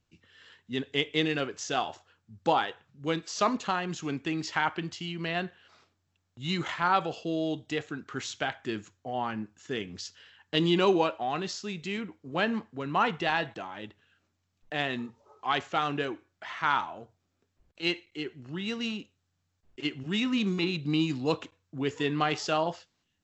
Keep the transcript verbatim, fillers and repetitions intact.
in, in and of itself. But when sometimes when things happen to you, man, you have a whole different perspective on things. And you know what? Honestly, dude, when when my dad died and I found out how, it it really it really made me look within myself